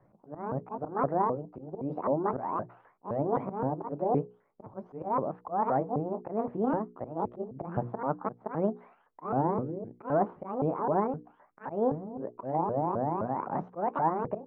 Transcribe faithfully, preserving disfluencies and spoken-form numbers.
وأفكار عايزين نتكلم فيها أكيد بنحسها قصة بس يعني أول عايز أشكرك